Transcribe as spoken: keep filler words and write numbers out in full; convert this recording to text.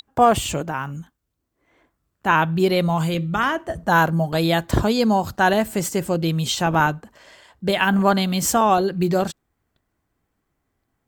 پاش شدن. تعبیر ماه بد در موقعیت‌های مختلف استفاده می شود. به عنوان مثال بیدار